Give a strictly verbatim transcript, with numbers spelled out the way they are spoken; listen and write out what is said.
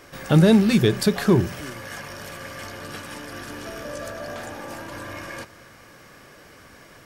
and then leave it to cool.